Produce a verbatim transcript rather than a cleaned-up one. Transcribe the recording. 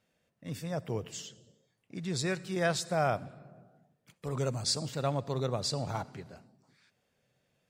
enfim, a todos. E dizer que esta programação será uma programação rápida.